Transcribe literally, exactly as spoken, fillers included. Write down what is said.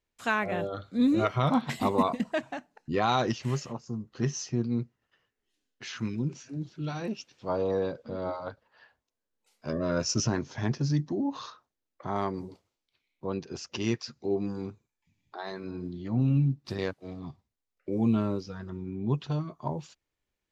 Frage. Äh, mhm. Aha, aber ja, ich muss auch so ein bisschen schmunzeln vielleicht, weil äh, äh, es ist ein Fantasy-Buch ähm, und es geht um einen Jungen, der ohne seine Mutter auf